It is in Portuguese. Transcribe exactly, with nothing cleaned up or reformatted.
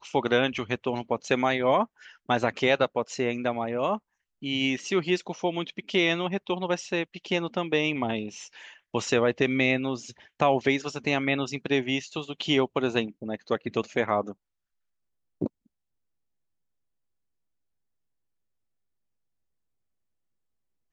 for grande, o retorno pode ser maior, mas a queda pode ser ainda maior. E se o risco for muito pequeno, o retorno vai ser pequeno também, mas você vai ter menos, talvez você tenha menos imprevistos do que eu, por exemplo, né, que estou aqui todo ferrado.